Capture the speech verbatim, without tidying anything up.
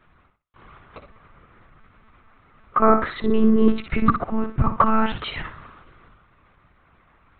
Как сменить пин-код по карте?